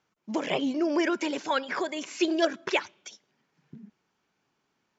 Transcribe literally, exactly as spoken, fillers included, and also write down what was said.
Vorrei il numero telefonico del signor Piatti.